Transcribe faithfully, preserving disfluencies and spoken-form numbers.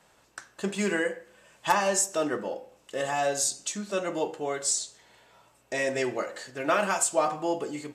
computer has Thunderbolt. It has two Thunderbolt ports, and they work. They're not hot swappable, but you can